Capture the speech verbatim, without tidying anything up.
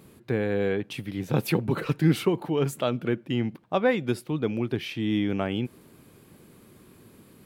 De civilizații au băgat în jocul ăsta între timp. Aveai destul de multe și înainte.